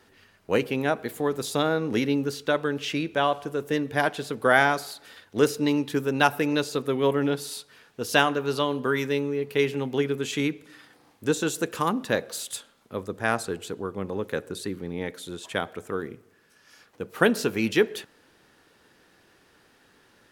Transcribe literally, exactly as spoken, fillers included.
Waking up before the sun, leading the stubborn sheep out to the thin patches of grass, listening to the nothingness of the wilderness, the sound of his own breathing, the occasional bleat of the sheep. This is the context of the passage that we're going to look at this evening in Exodus chapter three. The prince of Egypt